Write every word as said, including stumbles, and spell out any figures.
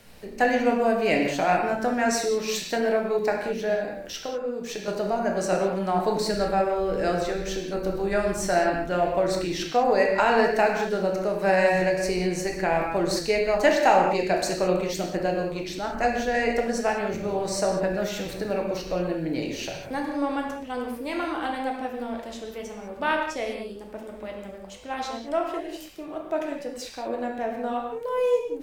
Ta liczba była większa, natomiast już ten rok był taki, że szkoły były przygotowane, bo zarówno funkcjonowały oddziały przygotowujące do polskiej szkoły, ale także dodatkowe lekcje języka polskiego, też ta opieka psychologiczno-pedagogiczna, także to wyzwanie już było z całą pewnością w tym roku szkolnym mniejsze. Na ten moment planów nie mam, ale na pewno też odwiedzę moją babcię i na pewno pojedę na jakąś plażę. No przede wszystkim odpocząć od szkoły na pewno, no i